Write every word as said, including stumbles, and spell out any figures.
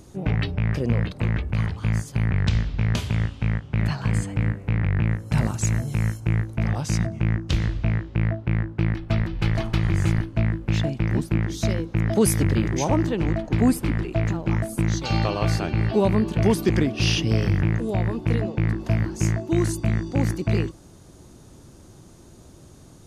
trenutku. Talasanje. Talasanje. Talasanje. Talasanje. Pusti priču. U ovom trenutku. Pusti priču. Talasanje. U ovom trenutku. Pusti priču. U ovom trenutku. Pusti. Pusti priču.